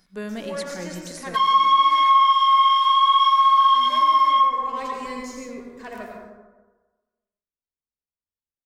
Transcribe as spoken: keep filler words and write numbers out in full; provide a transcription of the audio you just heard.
Burma is crazy to search. And then we're going to go right into kind of a